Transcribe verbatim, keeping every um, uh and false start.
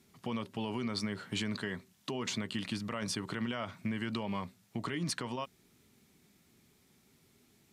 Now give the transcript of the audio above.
Понад половина з них – жінки. Точна кількість бранців Кремля невідома. Українська влада